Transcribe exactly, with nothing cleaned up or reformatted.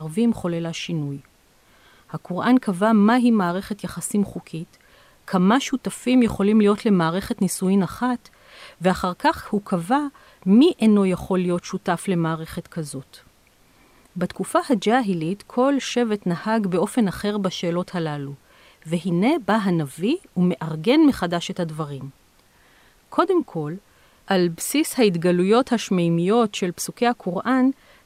ערבים חוללה שינוי. הקוראן קבע מהי מערכת יחסים חוקית, כמה שותפים יכולים להיות למערכת נישואין אחת, ואחר כך הוא קבע מי אינו יכול להיות שותף למערכת כזאת. בתקופה הג'אהילית כל שבט נהג באופן אחר בשאלות הללו, והנה בא הנביא ומארגן מחדש את הדברים. קודם כל, על בסיס ההתגלויות השמימיות של פסוקי הקוראן,